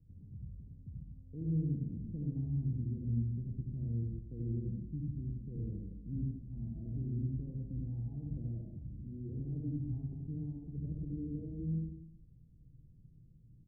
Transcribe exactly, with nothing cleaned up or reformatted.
in some of mine in the beginning, just because they would teach you to use uh, every resource you have that you have in the house that you have to the best of your ability.